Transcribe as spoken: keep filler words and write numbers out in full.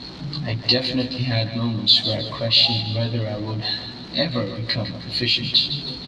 I definitely had moments where I questioned whether I would ever become proficient.